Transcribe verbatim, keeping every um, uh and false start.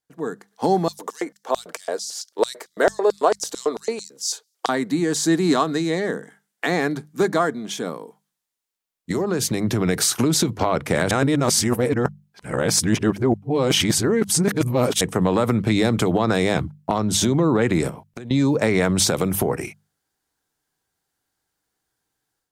Network, home of great podcasts like Marilyn Lightstone Reads, Idea City on the Air, and The Garden Show. You're listening to an exclusive podcast from eleven p.m. to one a.m. on Zoomer Radio, the new A M seven forty.